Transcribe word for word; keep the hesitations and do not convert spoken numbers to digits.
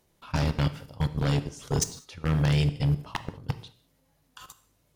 high enough on Labour's list to remain in Parliament.